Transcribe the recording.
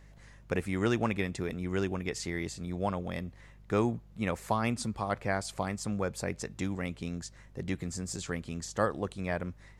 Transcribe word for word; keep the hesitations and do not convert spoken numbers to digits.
But if you really want to get into it and you really want to get serious and you want to win, go, you know, find some podcasts, find some websites that do rankings, that do consensus rankings, start looking at them